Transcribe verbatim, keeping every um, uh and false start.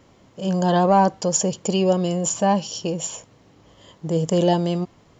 en garabatos escriba mensajes desde la memoria